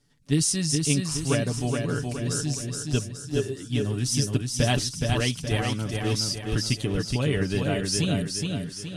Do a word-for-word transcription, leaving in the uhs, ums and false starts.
This is this incredible is work. This is the, the you know this is the best breakdown of this particular player that I've seen.